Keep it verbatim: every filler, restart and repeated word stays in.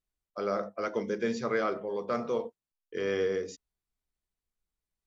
a la, a la competencia real. Por lo tanto, eh,